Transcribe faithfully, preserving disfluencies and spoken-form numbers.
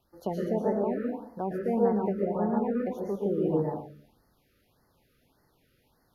Txantxarretan, gazteen arteko bana estutu dira.